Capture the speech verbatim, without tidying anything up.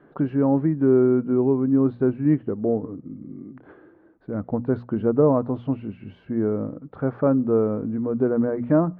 que j'ai envie de, de revenir aux États-Unis. Bon, c'est un contexte que j'adore. Attention, je, je suis euh, très fan de, du modèle américain.